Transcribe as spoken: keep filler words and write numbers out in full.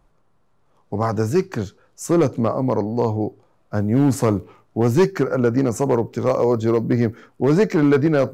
وبعد ذكر صلة ما أمر الله أن يوصل، وذكر الذين صبروا ابتغاء وجه ربهم، وذكر الذين